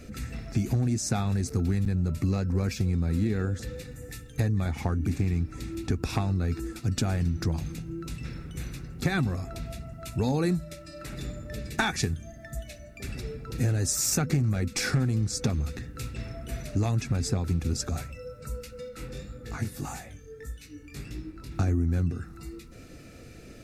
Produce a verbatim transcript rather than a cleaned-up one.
The only sound is the wind and the blood rushing in my ears, and my heart beginning to pound like a giant drum. Camera, rolling, action! And I suck in my churning stomach, launch myself into the sky. I fly. I remember.